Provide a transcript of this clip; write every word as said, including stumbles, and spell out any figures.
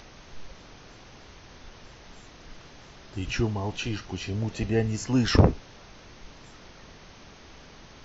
Ты че молчишь, почему тебя не слышу?